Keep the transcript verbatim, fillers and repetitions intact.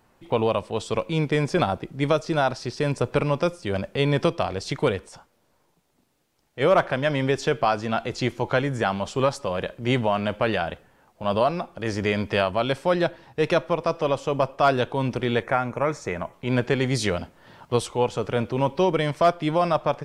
qualora fossero intenzionati di vaccinarsi senza prenotazione e in totale sicurezza. E ora cambiamo invece pagina e ci focalizziamo sulla storia di Yvonne Pagliari, una donna residente a Valle Foglia e che ha portato la sua battaglia contro il cancro al seno in televisione. Lo scorso trentuno ottobre, infatti, Yvonne ha partecipato